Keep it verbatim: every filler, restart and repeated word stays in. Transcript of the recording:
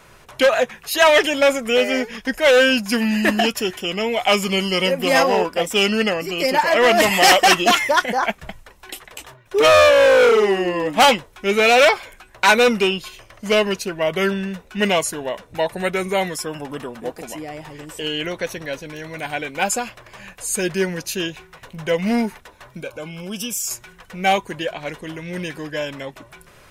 to shawakin nasu da yaji kai jum yace kenan wa aznan lirabbi hawa ka sai nuna wanda yake ai wannan ma ya dage to ham me zarara anan dai zamu ce ba dan muna so ba ba kuma dan zamu so mu gudun ba kuma eh lokacin gashi ne muna halin nasa sai dai mu ce da mu da dan mujis naku dai a har kullum mu ne gogayen naku